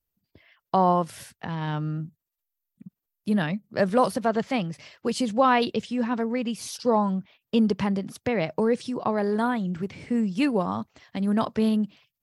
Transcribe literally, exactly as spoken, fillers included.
of, um, you know, of lots of other things, which is why if you have a really strong independent spirit, or if you are aligned with who you are and you're not being